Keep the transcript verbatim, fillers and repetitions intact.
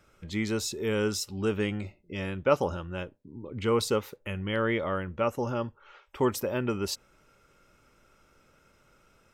Jesus is living in Bethlehem, that Joseph and Mary are in Bethlehem towards the end of the